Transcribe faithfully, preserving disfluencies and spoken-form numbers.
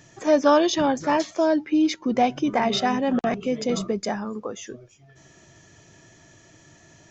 از هزار و چهارصد سال پیش کودکی در شهر مکه چشم به جهان گشود.